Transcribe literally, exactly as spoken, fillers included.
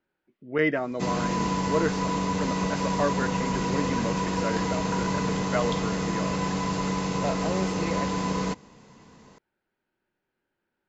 way down the line, what are some, from the, as the hardware changes, what are you most excited about as a, as a developer of V R? Uh, honestly, I